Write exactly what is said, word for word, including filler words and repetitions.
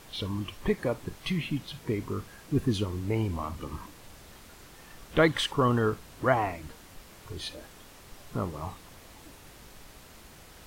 someone to pick up the two sheets of paper with his own name on them. Dykskroner Rag, they said. Oh well.